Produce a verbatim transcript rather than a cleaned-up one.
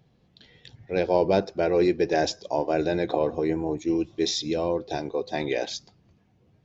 رقابت برای به دست آوردن کارهای موجود بسیار تنگاتنگ است.